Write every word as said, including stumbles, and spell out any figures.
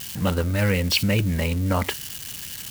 Mother Marian's maiden name not